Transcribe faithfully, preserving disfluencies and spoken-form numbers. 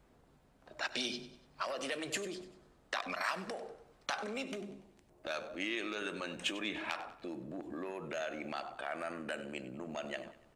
Tetapi awak tidak mencuri, tak merampok, tak menipu. Tapi lo mencuri hak tubuh lo dari makanan dan minuman yang